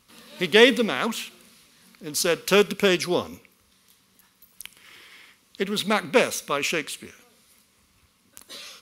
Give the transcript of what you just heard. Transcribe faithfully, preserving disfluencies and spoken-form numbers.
He gave them out and said, turn to page one. It was Macbeth by Shakespeare.